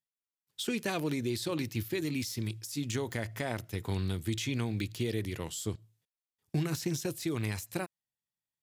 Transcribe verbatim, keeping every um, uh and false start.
Sui tavoli dei soliti fedelissimi si gioca a carte con vicino un bicchiere di rosso. Una sensazione astratta